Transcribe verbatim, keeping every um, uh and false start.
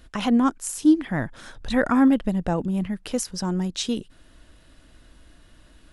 I had not seen her, but her arm had been about me and her kiss was on my cheek.